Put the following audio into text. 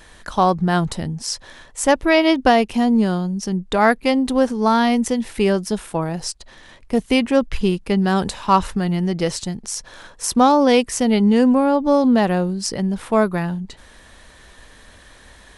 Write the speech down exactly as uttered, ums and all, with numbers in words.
called mountains, separated by canyons and darkened with lines and fields of forest, Cathedral Peak and Mount Hoffman in the distance, small lakes and innumerable meadows in the foreground.